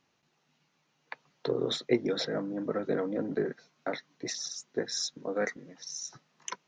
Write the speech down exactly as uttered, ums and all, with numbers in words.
Todos ellos eran miembros de la Unión des Artistes Modernes.